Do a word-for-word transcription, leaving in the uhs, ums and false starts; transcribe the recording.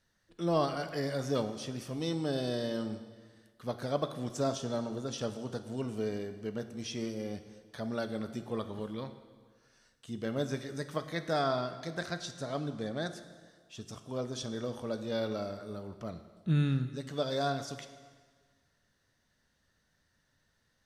לא, אז זהו, שלפעמים כבר קרה בקבוצה שלנו וזה שעברו את הגבול ובאמת מי שקם להגנתי כל הכבוד לו. כי באמת זה, זה כבר קטע, קטע אחד שצרם לי באמת, שצחקו על זה שאני לא יכול להגיע לא, לאולפן. Mm. זה כבר היה סוג...